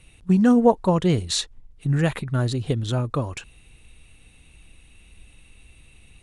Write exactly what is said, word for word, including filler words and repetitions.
We know what God is in recognising him as our God.